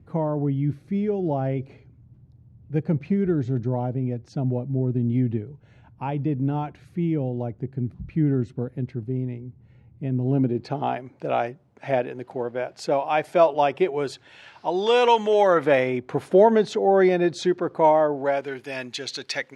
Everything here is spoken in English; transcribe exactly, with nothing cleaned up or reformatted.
car where you feel like the computers are driving it somewhat more than you do. I did not feel like the computers were intervening in the limited time that I had in the Corvette. So I felt like it was a little more of a performance-oriented supercar rather than just a technical